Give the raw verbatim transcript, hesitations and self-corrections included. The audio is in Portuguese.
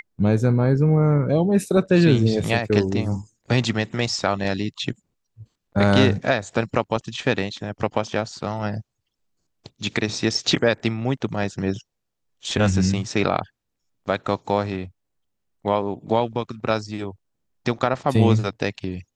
Mas é mais uma, é uma Sim, estratégiazinha sim, assim é que que eu ele tem um uso. um rendimento mensal, né? Ali, tipo, é que, É, é, você tá em proposta diferente, né? Proposta de ação é de crescer. Se tiver, tem muito mais mesmo. Chance, assim, uhum, sei lá, vai que ocorre igual, igual o Banco do Brasil. Tem um cara famoso sim, até que